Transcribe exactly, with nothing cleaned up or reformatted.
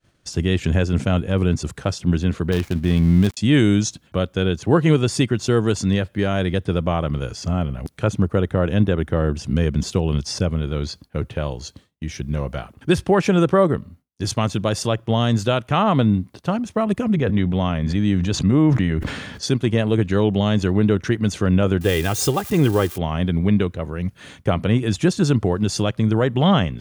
Investigation hasn't found evidence of customers' information being misused, but that it's working with the Secret Service and the F B I to get to the bottom of this. I don't know. Customer credit card and debit cards may have been stolen at seven of those hotels you should know about. This portion of the program is sponsored by Select Blinds dot com, and the time has probably come to get new blinds. Either you've just moved or you simply can't look at your old blinds or window treatments for another day. Now, selecting the right blind and window covering company is just as important as selecting the right blinds.